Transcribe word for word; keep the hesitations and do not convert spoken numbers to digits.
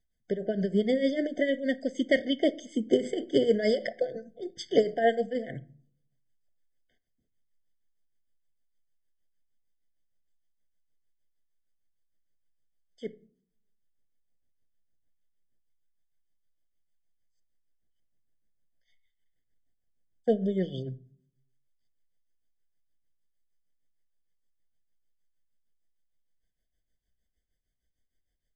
Pero cuando viene de allá me trae algunas cositas ricas, exquisiteces que no hay acá en Chile para los veganos. Sí. Son muy ricos.